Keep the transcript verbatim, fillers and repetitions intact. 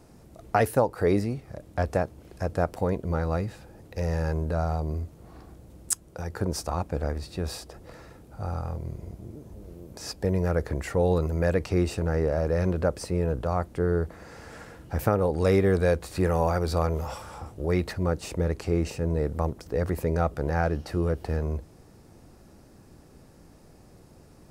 I felt crazy at that, at that point in my life, and um, I couldn't stop it. I was just um, spinning out of control, and the medication, I had ended up seeing a doctor. I found out later that, you know, I was on way too much medication. They had bumped everything up and added to it, and